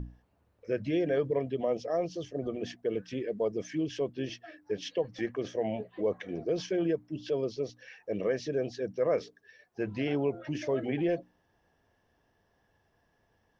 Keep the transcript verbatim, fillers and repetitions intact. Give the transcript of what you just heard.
The D A in Heilbron demands answers from the municipality about the fuel shortage that stopped vehicles from working. This failure puts services and residents at risk. The D A will push for immediate